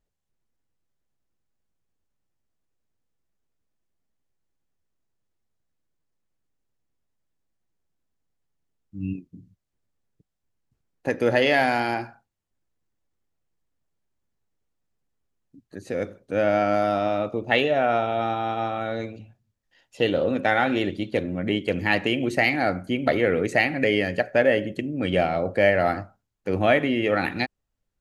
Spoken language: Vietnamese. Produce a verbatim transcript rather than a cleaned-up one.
Ừ. Thì tôi thấy à, sự- ờ, tôi thấy ờ, xe lửa người ta nói ghi là chỉ chừng mà đi chừng hai tiếng buổi sáng, là chuyến bảy giờ rưỡi sáng nó đi là chắc tới đây chứ chín mười giờ ok rồi, từ Huế đi vô Đà Nẵng á.